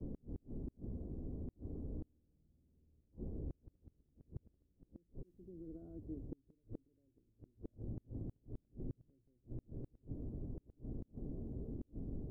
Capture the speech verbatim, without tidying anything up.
Es verdad que